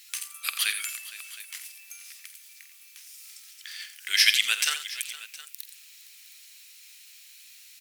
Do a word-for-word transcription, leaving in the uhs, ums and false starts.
après eux. Le jeudi matin,